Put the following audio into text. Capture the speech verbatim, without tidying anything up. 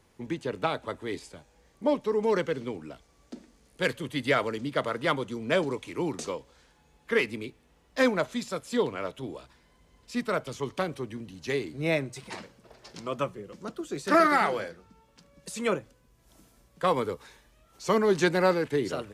Un bicchiere d'acqua questa. Molto rumore per nulla. Per tutti i diavoli, mica parliamo di un neurochirurgo. Credimi, è una fissazione la tua. Si tratta soltanto di un D J. Niente, caro. No, davvero. Ma tu sei sempre... Kronauer! Signore. Comodo. Sono il generale Taylor. Salve.